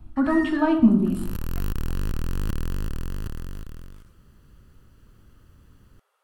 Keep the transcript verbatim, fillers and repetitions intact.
Or don't you like movies?